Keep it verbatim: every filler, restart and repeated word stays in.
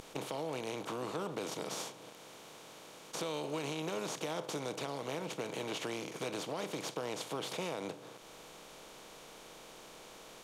following and grew her business. So when he noticed gaps in the talent management industry that his wife experienced firsthand,